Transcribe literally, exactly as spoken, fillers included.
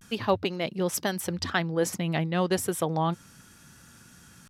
hoping that you'll spend some time listening. I know this is a long